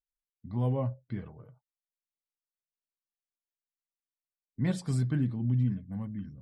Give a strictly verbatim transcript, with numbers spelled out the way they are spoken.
Глава первая. Мерзко запиликал будильник на мобильном.